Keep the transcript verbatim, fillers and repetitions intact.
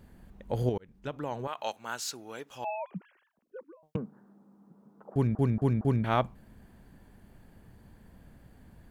โอ้โหรับรองว่าออกมาสวยพอคุณคุณคุณคุณครับ